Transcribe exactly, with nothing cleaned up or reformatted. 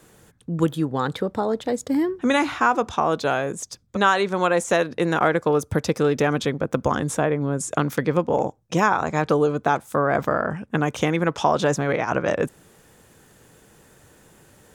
Would you want to apologize to him? I mean, I have apologized. Not even what I said in the article was particularly damaging, but the blindsiding was unforgivable. Yeah, like I have to live with that forever. And I can't even apologize my way out of it.